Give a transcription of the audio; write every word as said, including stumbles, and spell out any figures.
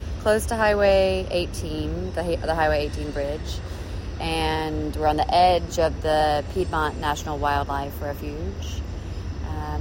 close to Highway eighteen, the, the Highway eighteen bridge. And we're on the edge of the Piedmont National Wildlife Refuge.